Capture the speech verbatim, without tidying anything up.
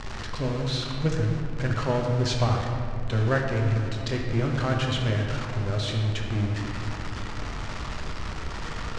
Clones with him and called him the spy, directing him to take the unconscious man whom else seemed to be